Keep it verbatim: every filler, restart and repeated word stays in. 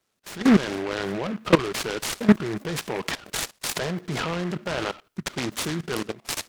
Three men wearing white polo shirts and green baseball caps stand behind a banner between two buildings.